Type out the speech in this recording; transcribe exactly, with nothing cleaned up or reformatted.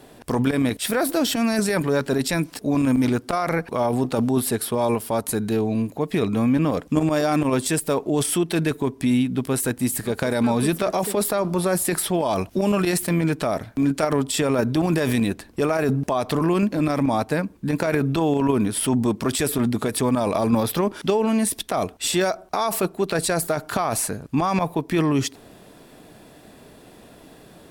probleme. Și vreau să dau și un exemplu. Iată, recent un militar a avut abuz sexual față de un copil, de un minor. Numai anul acesta o sută de copii, după statistică care am auzit-o, au fost abuzați sexual. Unul este militar. Militarul acela, de unde a venit? El are patru luni în armată, din care două luni sub procesul educațional al nostru, două luni în spital. Și a făcut aceasta acasă. Mama copilului